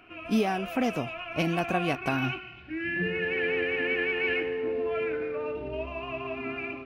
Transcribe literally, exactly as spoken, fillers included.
y a Alfredo en la Traviata.